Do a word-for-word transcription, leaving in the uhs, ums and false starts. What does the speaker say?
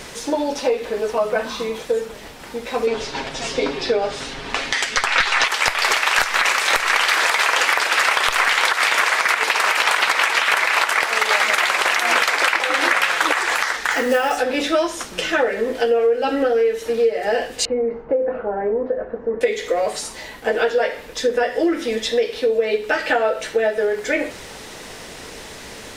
Small token of our gratitude for you coming to speak to us. And now I'm going to ask Karen and our alumni of the year to stay behind for some photographs, and I'd like to invite all of you to make your way back out where there are drinks.